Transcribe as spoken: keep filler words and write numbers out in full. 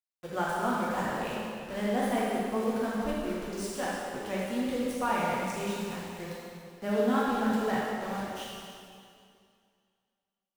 would last longer that way, but unless I could overcome quickly the distrust which I seemed to inspire in station passengers, there would not be much left for lunch.